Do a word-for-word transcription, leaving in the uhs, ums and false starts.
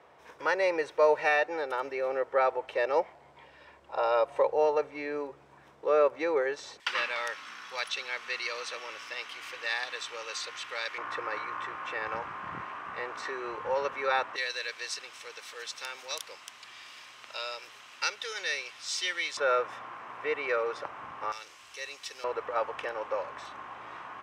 My name is Bo Haddon, and I'm the owner of Bravo Kennel. Uh, for all of you loyal viewers that are watching our videos, I want to thank you for that, as well as subscribing to my YouTube channel. And to all of you out there that are visiting for the first time, welcome. Um, I'm doing a series of videos on getting to know the Bravo Kennel dogs.